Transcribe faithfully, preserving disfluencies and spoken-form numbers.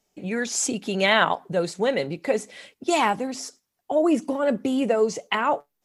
You're seeking out those women because, yeah, there's always going to be those outliers.